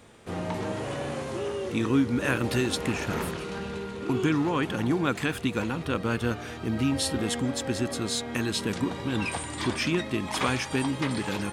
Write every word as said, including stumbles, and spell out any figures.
Die Rübenernte ist geschafft. Und Bill Royd, ein junger, kräftiger Landarbeiter im Dienste des Gutsbesitzers Alistair Goodman, kutschiert den Zweispännigen mit einer